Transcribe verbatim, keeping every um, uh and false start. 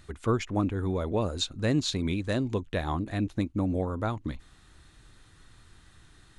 would first wonder who I was, then see me, then look down and think no more about me.